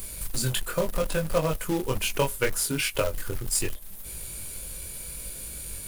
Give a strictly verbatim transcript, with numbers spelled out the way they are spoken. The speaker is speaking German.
sind Körpertemperatur und Stoffwechsel stark reduziert.